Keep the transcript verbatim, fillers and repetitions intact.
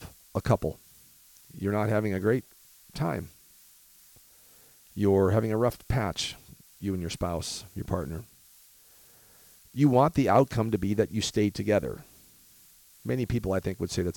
a couple. You're not having a great time. You're having a rough patch, you and your spouse, your partner. You want the outcome to be that you stay together. Many people, I think, would say that's